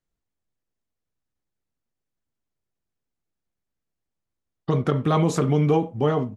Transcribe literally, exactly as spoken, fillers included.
Contemplamos el mundo. Voy a